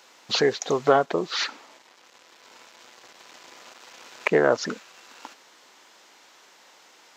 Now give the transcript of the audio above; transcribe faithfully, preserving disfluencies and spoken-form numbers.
estos datos, queda así.